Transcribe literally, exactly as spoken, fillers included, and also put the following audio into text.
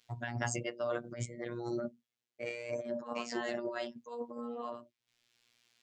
está en casi que todos los países del mundo. Eh, un poquito de Uruguay un poco